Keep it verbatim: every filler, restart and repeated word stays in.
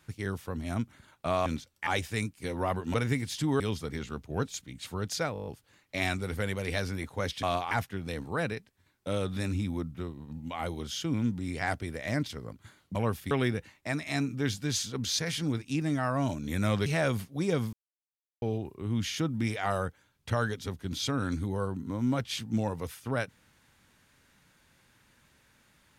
hear from him. Uh, and I think uh, Robert, but I think it's too early that his report speaks for itself, and that if anybody has any questions uh, after they've read it, uh, then he would, uh, I would assume, be happy to answer them. Mueller to, and and there's this obsession with eating our own. You know, that we have we have people who should be our targets of concern who are much more of a threat